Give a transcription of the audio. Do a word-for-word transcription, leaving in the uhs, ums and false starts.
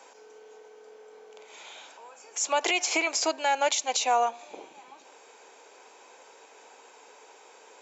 смотреть фильм судная ночь начало